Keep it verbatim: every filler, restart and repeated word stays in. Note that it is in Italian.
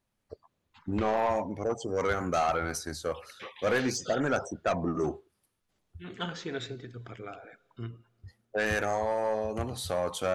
No, però ci vorrei andare, nel senso, vorrei visitarmi la città blu, Mm, ah sì, ne ho sentito parlare. Mm. però non lo so, cioè,